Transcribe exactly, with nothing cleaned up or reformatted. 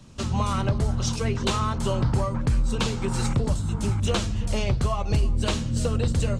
Mine, I walk a straight line, don't work. So niggas is forced to do dirt, and God made dirt, so this dirt